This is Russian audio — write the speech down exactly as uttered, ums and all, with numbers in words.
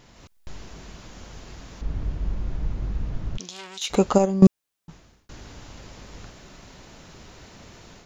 девочка карнина